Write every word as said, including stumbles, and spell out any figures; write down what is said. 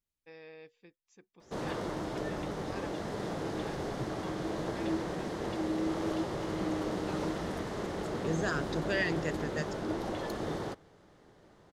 se, effe- se possiamo effettuare appunto questa interpretazione. Esatto, quella è l'interpretazione.